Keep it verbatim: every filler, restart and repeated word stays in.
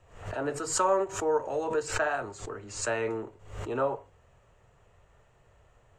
And it's a song for all of his fans where he's saying, you know,